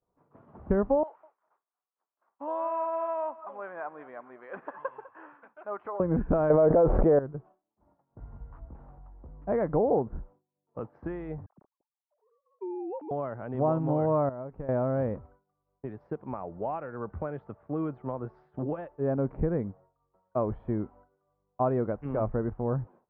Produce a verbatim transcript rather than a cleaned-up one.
Careful. Oh! I'm leaving it, I'm leaving it, I'm leaving it. No trolling this time, I got scared. I got gold. Let's see. More, I need one, one more. more. Okay, alright. Need a sip of my water to replenish the fluids from all this sweat. Yeah, no kidding. Oh, shoot. Audio got scuffed mm. right before.